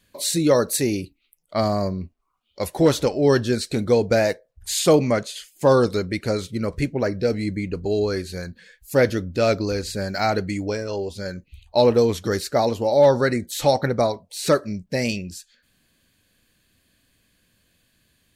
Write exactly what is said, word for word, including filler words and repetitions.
C R T, um, of course, the origins can go back so much further because, you know, people like W B Du Bois and Frederick Douglass and Ida B. Wells and all of those great scholars were already talking about certain things.